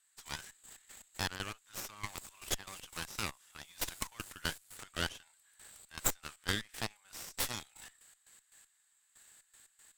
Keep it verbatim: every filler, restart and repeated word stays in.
And I wrote this song with a little challenge of myself. I used a chord prog- progression that's in a very famous tune.